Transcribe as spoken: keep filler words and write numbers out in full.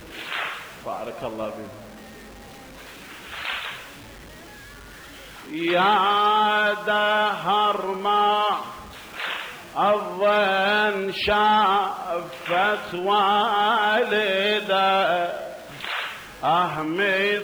بارك الله فيك. يا دهر ما الظن شافت والده أهمي